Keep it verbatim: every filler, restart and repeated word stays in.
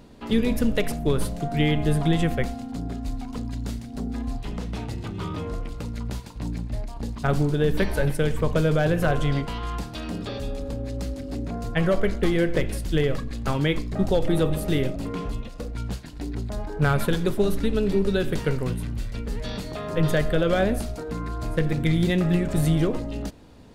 You need some text first to create this glitch effect. Now go to the effects and search for color balance R G B and drop it to your text layer. Now make two copies of this layer. Now select the first clip and go to the effect controls. Inside color balance, set the green and blue to zero